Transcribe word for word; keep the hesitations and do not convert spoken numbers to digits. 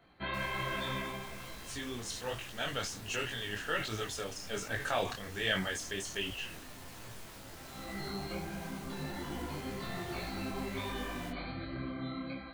Civilians Rocket members jokingly refer to themselves as a cult on their MySpace page.